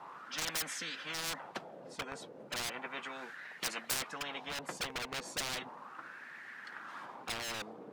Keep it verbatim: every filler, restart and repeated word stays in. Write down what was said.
J M N seat here, so this uh, individual has a back to lean against, same on this side. Um,